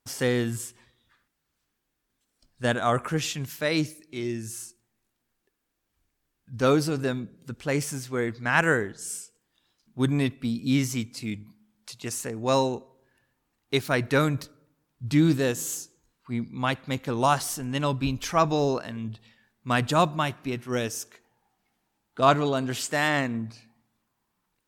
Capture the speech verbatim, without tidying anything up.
says that our Christian faith is, those are the, the places where it matters. Wouldn't it be easy to, to just say, well, if I don't do this, we might make a loss and then I'll be in trouble and my job might be at risk. God will understand.